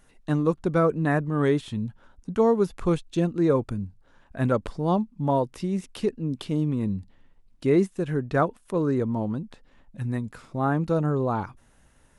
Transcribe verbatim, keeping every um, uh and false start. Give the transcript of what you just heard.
and looked about in admiration, the door was pushed gently open, and a plump Maltese kitten came in, gazed at her doubtfully a moment, and then climbed on her lap.